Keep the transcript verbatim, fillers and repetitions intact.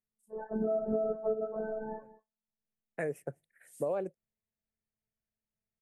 ما هو